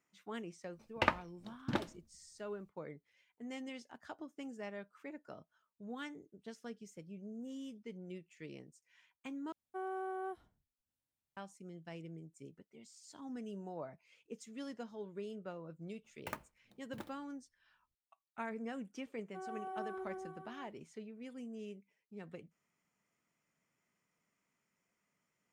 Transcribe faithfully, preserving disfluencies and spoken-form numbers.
twenty. So through our lives, it's so important. And then there's a couple things that are critical. One, just like you said, you need the nutrients and most uh, calcium and vitamin D, but there's so many more. It's really the whole rainbow of nutrients. You know, the bones are no different than so many uh, other parts of the body. So you really need, you know, but